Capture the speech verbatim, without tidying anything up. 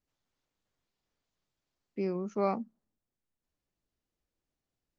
比如说，